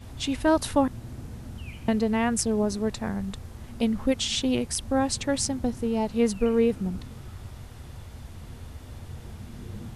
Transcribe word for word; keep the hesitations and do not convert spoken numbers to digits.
She felt for him, and an answer was returned, in which she expressed her sympathy at his bereavement.